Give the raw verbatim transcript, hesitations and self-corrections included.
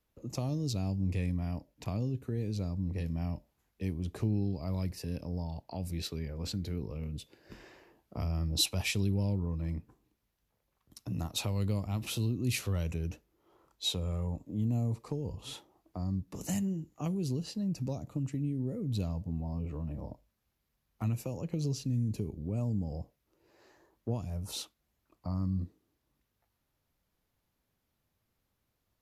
Tyler's album came out. Tyler, the Creator's album came out. It was cool. I liked it a lot. Obviously, I listened to it loads, um, especially while running. And that's how I got absolutely shredded. So, you know, of course. Um, but then I was listening to Black Country New Roads album while I was running a lot. And I felt like I was listening to it well more. Whatevs. Um...